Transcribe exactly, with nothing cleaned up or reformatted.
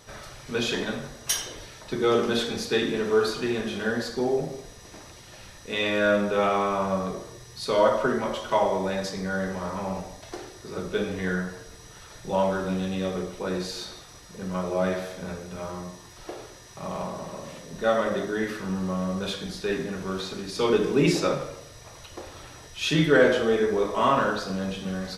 Michigan, to go to Michigan State University Engineering School. And uh, so I pretty much call the Lansing area my home, because I've been here longer than any other place in my life. And um, uh, got my degree from uh, Michigan State University. So did Lisa. She graduated with honors in engineering